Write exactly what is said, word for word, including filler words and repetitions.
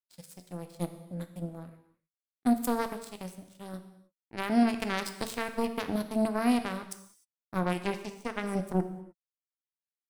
the situation, nothing more. That's a little she doesn't show. Then we can rest assured we've got nothing to worry about. I'll wager she's shivering in some